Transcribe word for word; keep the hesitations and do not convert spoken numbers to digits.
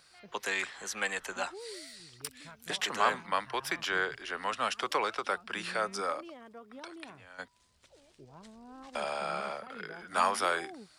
po tej zmene teda. Ešte mám, je... mám pocit, že, že možno až toto leto tak prichádza taký nejak uh, naozaj